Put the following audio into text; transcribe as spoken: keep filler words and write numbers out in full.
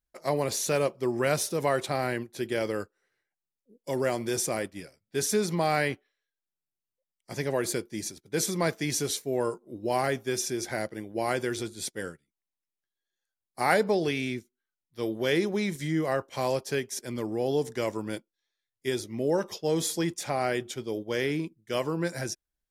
I want to set up the rest of our time together around this idea. This is my, I think I've already said thesis, but this is my thesis for why this is happening, why there's a disparity. I believe the way we view our politics and the role of government is more closely tied to the way government has